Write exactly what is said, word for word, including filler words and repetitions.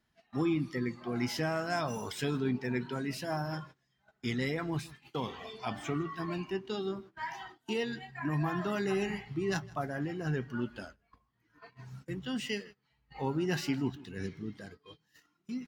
muy intelectualizada o pseudo-intelectualizada, y leíamos todo, absolutamente todo, y él nos mandó a leer Vidas paralelas de Plutarco. Entonces, o Vidas ilustres de Plutarco. Y